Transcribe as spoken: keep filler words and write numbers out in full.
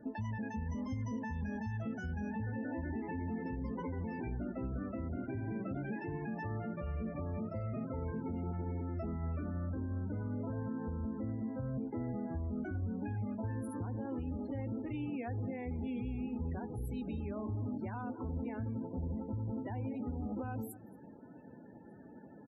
Skladali ste prijatelji, kad si bio jako pjan, da je ljubav